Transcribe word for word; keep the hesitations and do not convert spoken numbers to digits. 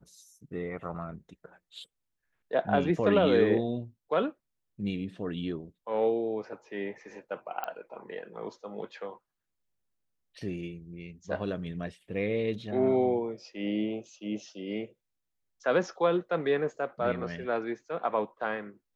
de romántica. Ya, ¿has Me visto For la de You, cuál? Me Before You. Oh, o sea, sí, sí, sí, está padre también. Me gusta mucho. Sí, O sea, Bajo la misma estrella. uy, sí, sí, sí. ¿Sabes cuál también está padre? No sé si Dime. la has visto. About Time.